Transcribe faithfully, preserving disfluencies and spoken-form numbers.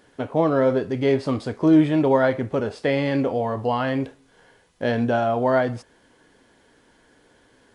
a corner of it that gave some seclusion to where I could put a stand or a blind, and uh, where I'd